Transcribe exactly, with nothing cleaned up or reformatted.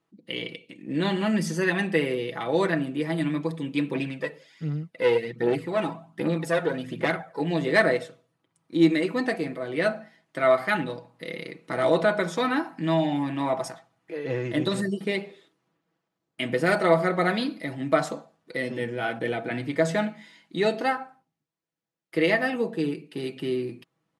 Eh, no, no necesariamente ahora ni en diez años, no me he puesto un tiempo límite, uh-huh. eh, pero dije, bueno, tengo que empezar a planificar cómo llegar a eso. Y me di cuenta que en realidad trabajando eh, para otra persona no, no va a pasar. Eh, Entonces dije, empezar a trabajar para mí es un paso eh, sí. de, la, de la planificación, y otra, crear algo que, que, que,